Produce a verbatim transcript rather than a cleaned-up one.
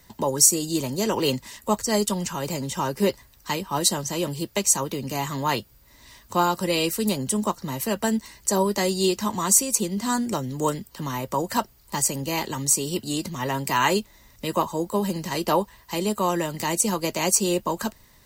無視二零一六年國際仲裁庭裁決喺海上使用脅迫手段嘅行為。佢話佢哋歡迎中國同埋菲律賓就第二托馬斯淺灘輪換同埋補給達成嘅臨時協議同埋諒解。美國好高興睇到喺呢個諒解之後嘅第一次補給。